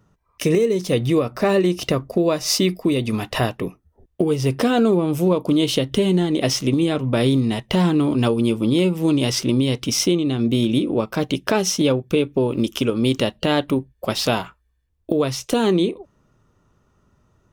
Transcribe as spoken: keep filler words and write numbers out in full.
Kilele cha jua kali kitakuwa siku ya Jumatatu. Uwezekano wa mvua kunyesha tena ni asilimia arobaini na tano na unyevunyevu ni asilimia tisini na mbili, wakati kasi ya upepo ni kilomita tatu kwa saa. Uwastani